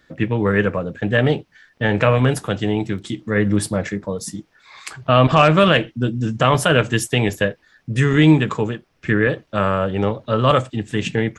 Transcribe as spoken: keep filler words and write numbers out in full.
people worried about the pandemic and governments continuing to keep very loose monetary policy. Um, however, like the, the downside of this thing is that during the COVID period, uh, you know, a lot of inflationary